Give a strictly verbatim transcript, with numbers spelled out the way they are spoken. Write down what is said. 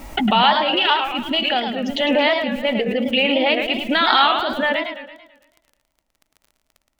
बात है कि आप कितने कंसिस्टेंट है, कितने डिसिप्लिन है, कितना आप अपना